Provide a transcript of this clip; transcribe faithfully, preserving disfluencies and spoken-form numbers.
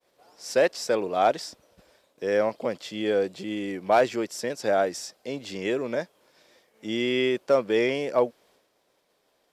sete celulares, é uma quantia de mais de oitocentos reais em dinheiro, né? E também